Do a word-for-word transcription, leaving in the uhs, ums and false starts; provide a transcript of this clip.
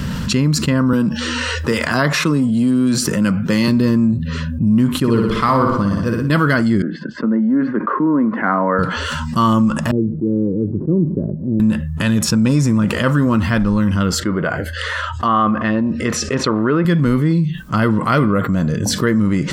James Cameron, they actually used an abandoned nuclear power plant that never got used. So they used the cooling tower um, as, uh, as the film set. And, and it's amazing. Like, everyone had to learn how to scuba dive. Um, and it's it's a really good movie. I, I would recommend it. It's a great movie.